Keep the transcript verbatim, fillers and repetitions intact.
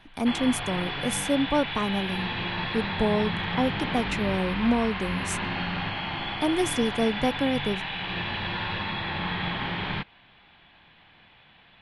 entrance door is simple paneling with bold architectural moldings and this little decorative